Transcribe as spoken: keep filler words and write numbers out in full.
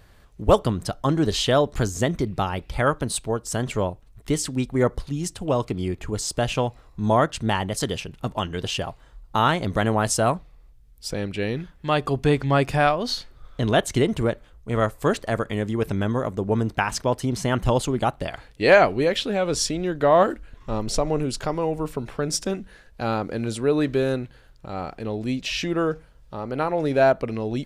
Welcome to Under the Shell, presented by Terrapin Sports Central. This week we are pleased to welcome you to a special March Madness edition of Under the Shell. I am Brendan Weissel. Sam Jane. Michael Big Mike Howes. And let's get into it. We have our first ever interview with a member of the women's basketball team. Sam, tell us what we got there. Yeah, we actually have a senior guard, um, someone who's coming over from Princeton um, and has really been uh, an elite shooter. Um, and not only that, but an elite